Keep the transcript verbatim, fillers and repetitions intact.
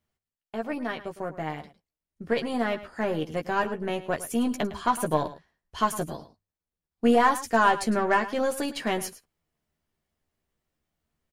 Every night before bed, Brittany and I prayed that God would make what seemed impossible possible. We asked God to miraculously transform